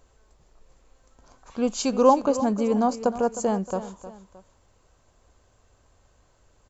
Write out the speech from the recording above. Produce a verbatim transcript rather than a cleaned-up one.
включи громкость на девяносто процентов